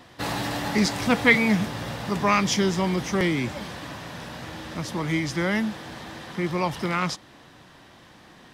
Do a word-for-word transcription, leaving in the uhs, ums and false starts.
He's clipping the branches on the tree. That's what he's doing. People often ask